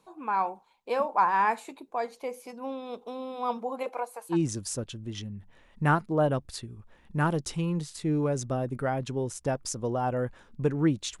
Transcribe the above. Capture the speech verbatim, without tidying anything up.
Normal. Eu acho que pode ter sido um, um hambúrguer processado. Ease of such a vision, not led up to, not attained to as by the gradual steps of a ladder, but reached